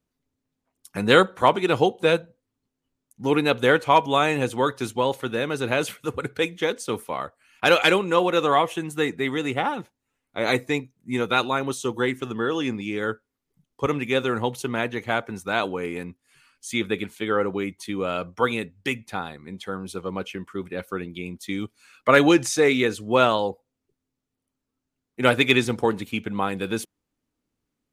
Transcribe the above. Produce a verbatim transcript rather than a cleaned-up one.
And they're probably going to hope that loading up their top line has worked as well for them as it has for the Winnipeg Jets so far. I don't I don't know what other options they, they really have. I, I think, you know, that line was so great for them early in the year. Put them together and hope some magic happens that way and see if they can figure out a way to uh, bring it big time in terms of a much improved effort in game two. But I would say as well, you know, I think it is important to keep in mind that this